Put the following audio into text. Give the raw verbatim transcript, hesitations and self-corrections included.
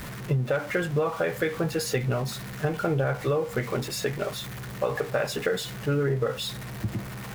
Inductors block high-frequency signals and conduct low-frequency signals, while capacitors do the reverse.